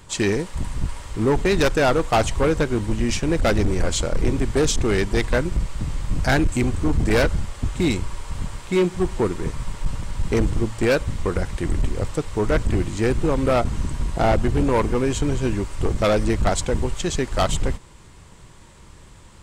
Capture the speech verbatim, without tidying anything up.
যে লোকে যাতে আরো কাজ করে তাকে বুঝিয়ে শুনে কাজে নিয়ে আসা। In the best way they can and improve দেয়ার কি কি ইমপ্রুভ করবে ইমপ্রুভ দেয়ার প্রোডাক্টিভিটি, অর্থাৎ প্রোডাক্টিভিটি যেহেতু আমরা বিভিন্ন অর্গানাইজেশনের সাথে যুক্ত, তারা যে কাজটা করছে সেই কাজটা